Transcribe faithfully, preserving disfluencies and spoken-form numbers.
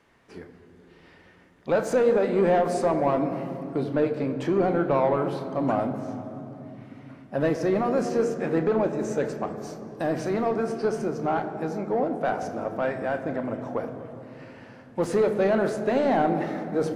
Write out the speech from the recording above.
Let's say that you have someone who's making two hundred dollars a month, and they say, you know, this just, they've been with you six months, and they say, you know, this just is not, isn't going fast enough. I, I think I'm going to quit. Well, see, if they understand this